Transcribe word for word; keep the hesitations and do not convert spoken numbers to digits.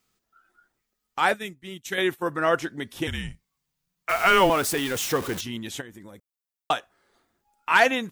I think being traded for Benardrick McKinney, I don't want to say, you know, stroke of genius or anything like that, but I didn't